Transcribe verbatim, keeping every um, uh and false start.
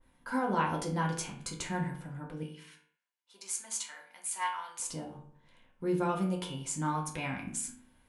Carlyle did not attempt to turn her from her belief. He dismissed her and sat on still, revolving the case in all its bearings.